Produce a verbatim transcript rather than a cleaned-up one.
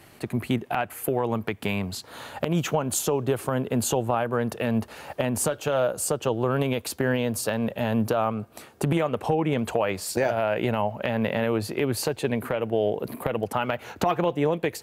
to compete at four Olympic Games, and each one so different and so vibrant, and and such a such a learning experience, and and um, to be on the podium twice, yeah. uh, you know, and and it was it was such an incredible incredible time. I talk about the Olympics.